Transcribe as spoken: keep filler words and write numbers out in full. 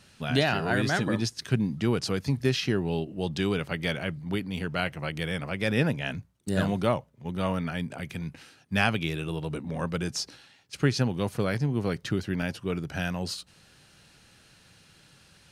last yeah, year. Yeah, I we remember. Just, we just couldn't do it. So I think this year we'll we'll do it if I get. I'm waiting to hear back if I get in. If I get in again, yeah. then we'll go. We'll go, and I I can navigate it a little bit more. But it's it's pretty simple. Go for like I think we'll go for like two or three nights. We'll go to the panels.